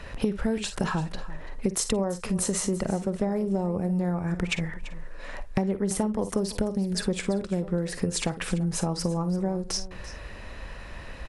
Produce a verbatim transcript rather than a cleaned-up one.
He approached the hut. Its door consisted of a very low and narrow aperture, and it resembled those buildings which road laborers construct for themselves along the roads.